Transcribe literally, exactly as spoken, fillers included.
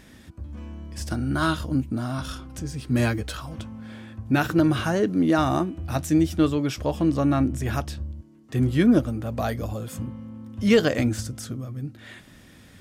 ist dann nach und nach, hat sie sich mehr getraut. Nach einem halben Jahr hat sie nicht nur so gesprochen, sondern sie hat den Jüngeren dabei geholfen, ihre Ängste zu überwinden.